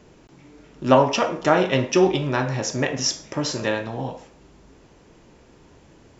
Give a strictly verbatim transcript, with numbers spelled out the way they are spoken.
Lau Chiap Khai and Zhou Ying NAN has Met This Person that I know of